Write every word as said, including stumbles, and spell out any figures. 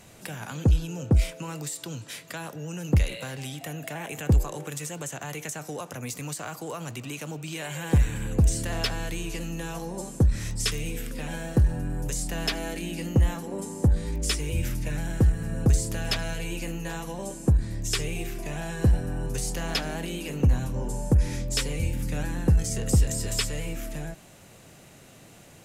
Ka ang imong mga gustong kaunon kay palitan ka, itrato ka o prinsesa basta ari ka sa kuha, promise nimo sa ako ang adili ka mo biyahan. Basta ari ka na ako, safe ka. Basta ari ka na ako, safe ka. Basta ari ka na ako, safe ka. Basta ari ka na ako, safe ka. Safe ka.